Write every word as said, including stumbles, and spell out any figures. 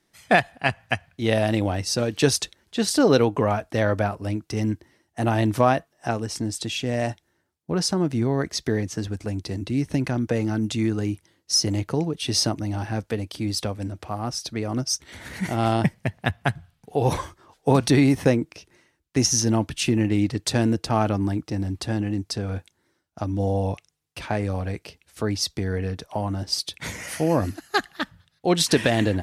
Yeah, anyway, so just just a little gripe there about LinkedIn, and I invite our listeners to share, what are some of your experiences with LinkedIn? Do you think I'm being unduly cynical, which is something I have been accused of in the past, to be honest? Uh, or or do you think this is an opportunity to turn the tide on LinkedIn and turn it into a, a more chaotic, free-spirited, honest forum? Or just abandon it?